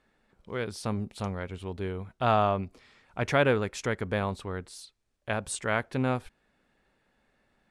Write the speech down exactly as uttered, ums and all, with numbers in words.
as some songwriters will do. Um, I try to like strike a balance where it's abstract enough